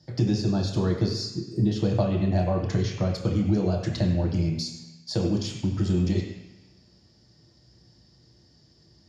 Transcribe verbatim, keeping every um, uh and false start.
did this in my story because initially I thought he didn't have arbitration rights, but he will after ten more games. So, which we presume Jason